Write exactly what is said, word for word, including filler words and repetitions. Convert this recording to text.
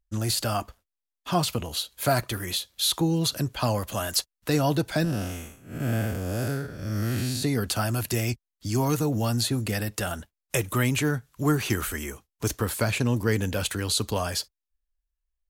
suddenly stop. Hospitals, factories, schools, and power plants, they all depend on your time of day. You're the ones who get it done. At Grainger, we're here for you with professional-grade industrial supplies.